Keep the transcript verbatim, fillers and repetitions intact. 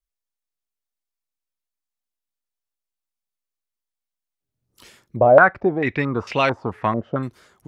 By activating the slicer function,